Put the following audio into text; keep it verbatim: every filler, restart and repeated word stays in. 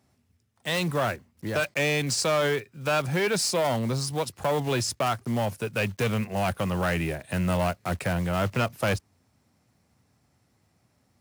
And great. Yeah. But, and so they've heard a song. This is what's probably sparked them off that they didn't like on the radio. And they're like, okay, I'm going to open up Facebook.